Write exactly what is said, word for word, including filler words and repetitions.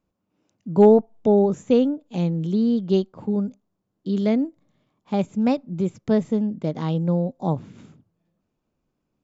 Goh Poh Seng and Lee Geck Hoon Ellen has met this person that I know of